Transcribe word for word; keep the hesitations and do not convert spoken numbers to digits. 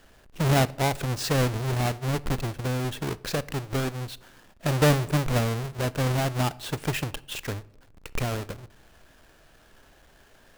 He hath often said he had no pity for those who accepted burdens and then complained that they had not sufficient strength to carry them.